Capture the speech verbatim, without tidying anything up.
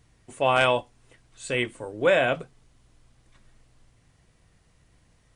file, save for web.